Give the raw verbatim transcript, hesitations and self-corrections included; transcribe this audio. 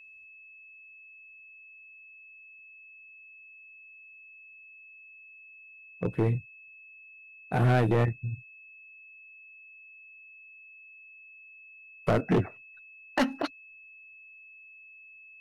Ok. Ah, ya. Parte.